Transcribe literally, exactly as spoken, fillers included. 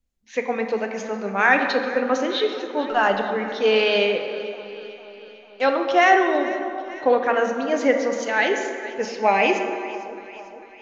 Você comentou da questão do marketing, eu tô tendo bastante dificuldade, porque eu não quero colocar nas minhas redes sociais pessoais